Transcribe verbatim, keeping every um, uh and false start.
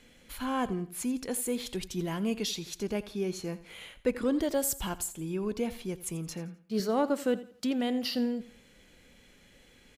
Faden zieht es sich durch die lange Geschichte der Kirche, begründet es Papst Leo der vierzehnte. Die Sorge für die Menschen,